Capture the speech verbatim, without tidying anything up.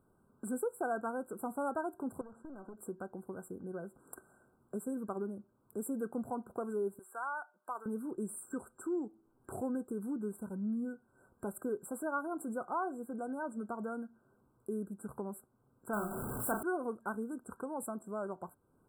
Je sais que ça va paraître, enfin ça va paraître controversé, mais en fait c'est pas controversé, mais bref. Essayez de vous pardonner. Essayez de comprendre pourquoi vous avez fait ça, pardonnez-vous, et surtout, promettez-vous de faire mieux. Parce que ça sert à rien de se dire « Ah, oh, j'ai fait de la merde, je me pardonne », et puis tu recommences. Enfin, ça peut arriver que tu recommences, hein, tu vois, genre parfois.